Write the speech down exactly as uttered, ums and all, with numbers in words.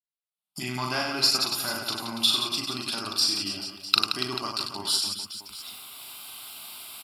Il modello è stato offerto con un solo tipo di carrozzeria, torpedo quattro posti.